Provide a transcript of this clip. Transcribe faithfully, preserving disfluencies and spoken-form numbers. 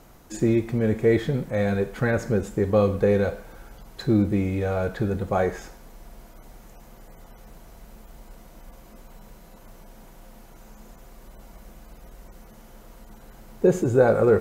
C communication, and it transmits the above data to the uh, to the device. This is that other